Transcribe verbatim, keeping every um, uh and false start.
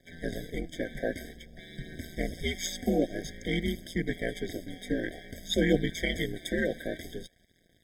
has an inkjet cartridge, and each spool has eighty cubic inches of material, so you'll be changing material cartridges